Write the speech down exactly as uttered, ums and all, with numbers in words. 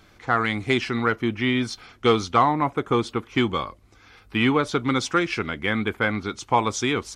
carrying Haitian refugees goes down off the coast of Cuba. The U S administration again defends its policy of